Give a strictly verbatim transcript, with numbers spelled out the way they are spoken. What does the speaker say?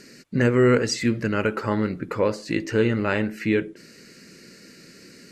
Navarro assumed another command because the Italian line feared